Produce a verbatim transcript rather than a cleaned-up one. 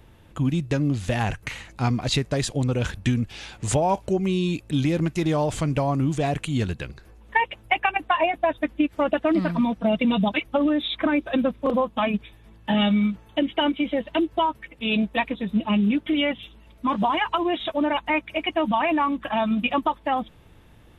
hoe die ding werk, um, as jy tuisonderrig doen, waar kom die leermateriaal vandaan, hoe werk die hele ding? Kyk, ek kan met my eie perspektief praat, ek kan nie vir almal praat nie, maar baie ouers skryf in byvoorbeeld by um, instansies soos Impact en plekke soos uh, Nucleus, maar baie ouers onder ek, ek het al baie lank um, die Impact stelsel